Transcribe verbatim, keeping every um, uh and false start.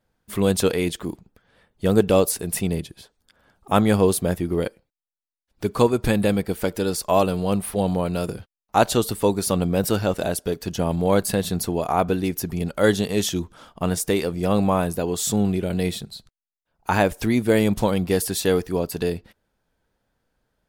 Influential age group, young adults and teenagers. I'm your host, Matthew Garrett. The COVID pandemic affected us all in one form or another. I chose to focus on the mental health aspect to draw more attention to what I believe to be an urgent issue on the state of young minds that will soon lead our nations. I have three very important guests to share with you all today.